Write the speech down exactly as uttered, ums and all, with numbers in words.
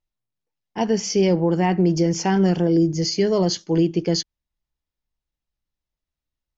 Ha de ser abordat mitjançant la realització de les polítiques